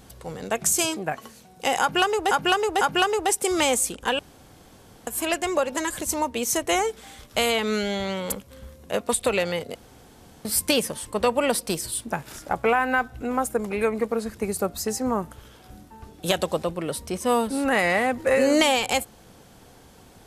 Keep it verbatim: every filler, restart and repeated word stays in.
πούμε, εντάξει. εντάξει. Ε, απλά μην απλά μην, απλά μην πες στη μέση. Αλλά θέλετε μπορείτε να χρησιμοποιήσετε, ε, ε, πώς το λέμε, στήθος, κοτόπουλο στήθος. Εντάξει. Απλά να είμαστε λίγο πιο προσεκτικοί στο ψήσιμο. Για το κοτόπουλο στήθος. Ναι. Ε... ναι ε...